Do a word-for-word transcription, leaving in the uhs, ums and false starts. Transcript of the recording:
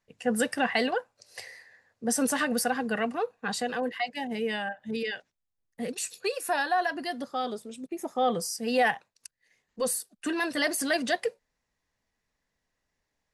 كانت ذكرى حلوة، بس أنصحك بصراحة تجربها، عشان أول حاجة هي هي هي مش مخيفة، لا لا بجد خالص مش مخيفة خالص. هي بص، طول ما انت لابس اللايف جاكيت